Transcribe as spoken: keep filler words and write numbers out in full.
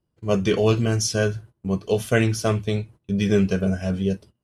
But the old man said about offering something you didn't even have yet.